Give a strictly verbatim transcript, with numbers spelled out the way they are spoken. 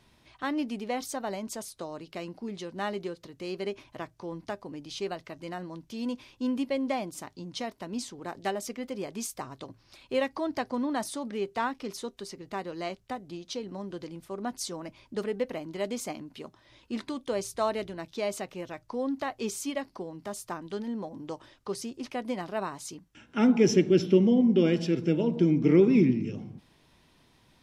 Anni di diversa valenza storica, in cui il giornale di Oltretevere racconta, come diceva il Cardinal Montini, indipendenza in certa misura dalla segreteria di Stato, e racconta con una sobrietà che il sottosegretario Letta dice il mondo dell'informazione dovrebbe prendere ad esempio. Il tutto è storia di una Chiesa che racconta e si racconta stando nel mondo, così il Cardinal Ravasi. Anche se questo mondo è certe volte un groviglio,